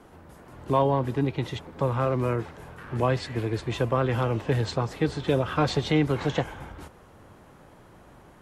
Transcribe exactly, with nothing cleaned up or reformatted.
Láháin bhí duine cinnte balthram ar bhaisce agus bhí sé bailí thar an fiche slát chéad a chaise timp